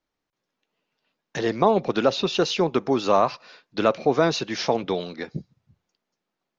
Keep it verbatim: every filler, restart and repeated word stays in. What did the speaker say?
Elle est membre de l'Association de beaux-arts de la province du Shandong.